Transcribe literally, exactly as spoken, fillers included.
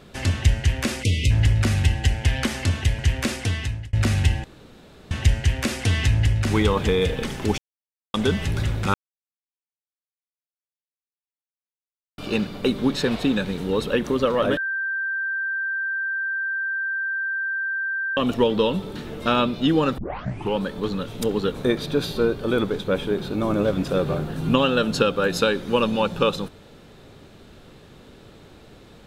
We are here at Porsche London. Uh, in April, week seventeen, I think it was. April, is that right? Time has rolled on. Um, you wanted Cormick, wasn't it? What was it? It's just a, a little bit special. It's a nine eleven turbo. nine eleven turbo. So one of my personal